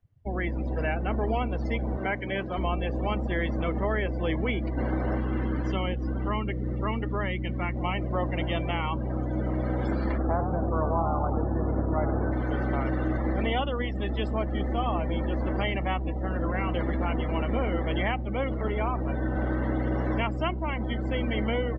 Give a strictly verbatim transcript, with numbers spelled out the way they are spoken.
Reasons for that. Number one, the seek mechanism on this one series is notoriously weak, so it's prone to prone to break. In fact, mine's broken again now. Has been for a while. I just didn't even try to fix it this time. And the other reason is just what you saw. I mean, just the pain of having to turn it around every time you want to move, and you have to move pretty often. Now, sometimes you've seen me move